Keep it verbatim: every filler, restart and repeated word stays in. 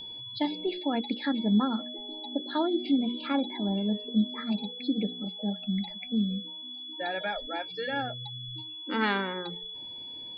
Just before it becomes a moth, the polyphemus caterpillar lives inside a beautiful silken cocoon. That about wraps it up. Ah.